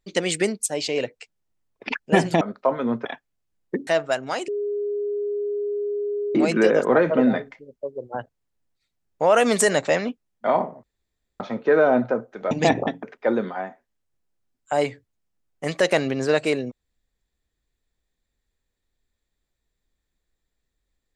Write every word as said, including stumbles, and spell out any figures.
انت مش بنت هيشيلك، لازم تكون مطمن وانت خايف بقى. المعيد المعيد تقدر قريب تعبر عنه منك. وتهزر معاه، هو قريب من سنك فاهمني. اه عشان كده انت بتبقى البنت بتتكلم معاه. ايوه، انت كان بالنسبه لك ايه الم-